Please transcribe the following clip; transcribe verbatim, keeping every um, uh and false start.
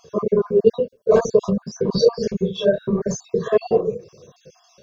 Abantu babiri bazamutse umusozi bicara ku basirikare